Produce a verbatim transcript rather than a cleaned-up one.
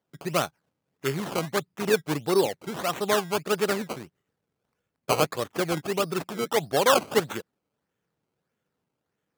ଦେଖିବା ଏହି ସମ୍ପତ୍ତିରେ ପୂର୍ବରୁ ଅଫିସ ଆସବାବପତ୍ର ଯେ ରହିଛି ତାହା ଖର୍ଚ୍ଚ ବଞ୍ଚିବା ଦୃଷ୍ଟିରୁ ଏକ ବଡ଼ ଆଶ୍ଚର୍ଯ୍ୟ।